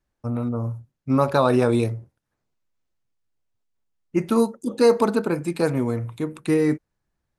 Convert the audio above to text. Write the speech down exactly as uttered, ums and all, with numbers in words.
No, no, no, no acabaría bien. ¿Y tú, tú qué deporte practicas, mi buen? ¿Qué, qué?